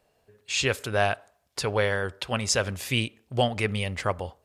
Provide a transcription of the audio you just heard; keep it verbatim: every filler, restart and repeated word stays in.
shift that to where twenty-seven feet won't get me in trouble.